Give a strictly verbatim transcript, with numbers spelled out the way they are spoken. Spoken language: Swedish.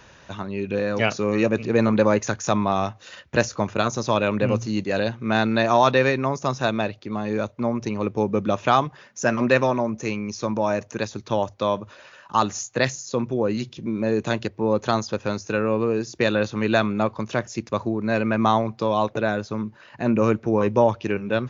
Han ju det också. Ja. Jag vet jag vet inte om det var exakt samma presskonferens som sa det, om det mm. var tidigare. Men ja, det är någonstans här märker man ju att någonting håller på att bubbla fram. Sen om det var någonting som var ett resultat av all stress som pågick med tanke på transferfönster och spelare som vill lämna och kontraktssituationer med Mount och allt det där som ändå höll på i bakgrunden.